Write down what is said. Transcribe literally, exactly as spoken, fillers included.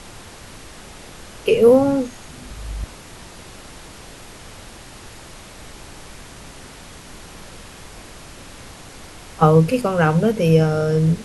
Kiểu ừ, cái con rồng đó thì, ờ